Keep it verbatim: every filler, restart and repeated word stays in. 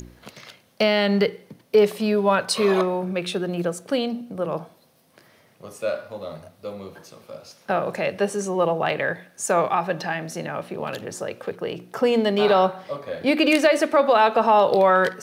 And if you want to make sure the needle's clean, a little. What's that? Hold on, don't move it so fast. Oh, okay, this is a little lighter. So oftentimes, you know, if you want to just like quickly clean the needle, ah, okay. You could use isopropyl alcohol or